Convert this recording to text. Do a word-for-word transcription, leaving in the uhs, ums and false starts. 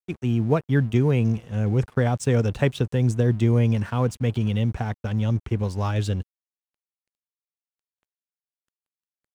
what you're doing uh, with Creatio, the types of things they're doing, and how it's making an impact on young people's lives. And